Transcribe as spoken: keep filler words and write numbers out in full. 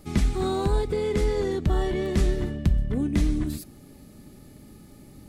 ආදර පර උණුසුම්